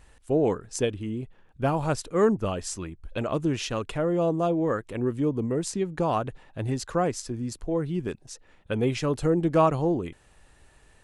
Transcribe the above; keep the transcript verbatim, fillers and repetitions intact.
For, said he, thou hast earned thy sleep, and others shall carry on thy work, and reveal the mercy of God and his Christ to these poor heathens, and they shall turn to God wholly.